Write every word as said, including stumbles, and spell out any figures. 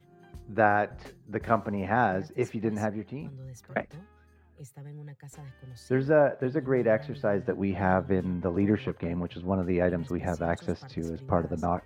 that the company has if you didn't have your team. Right. There's a there's a great exercise that we have in the leadership game, which is one of the items we have access to as part of the